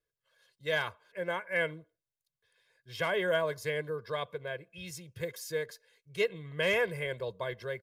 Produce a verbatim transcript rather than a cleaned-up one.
Yeah, and I, and Jaire Alexander dropping that easy pick six, getting manhandled by Drake